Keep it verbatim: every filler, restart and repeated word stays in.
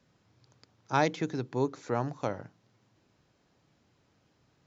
I took the book from her.